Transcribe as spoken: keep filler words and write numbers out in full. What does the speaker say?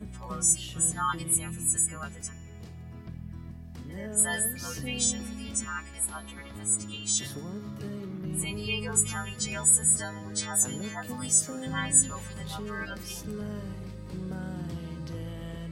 policy was not in San Francisco at the time. It says the motivation for the attack is under investigation. San Diego's county jail system, which has been heavily scrutinized over the number of